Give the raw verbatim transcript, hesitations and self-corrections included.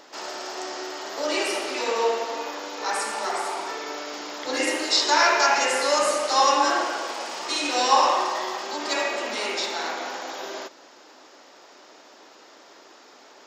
Por isso piorou a situação. Por isso que o estado da pessoa se torna pior do que o primeiro estado.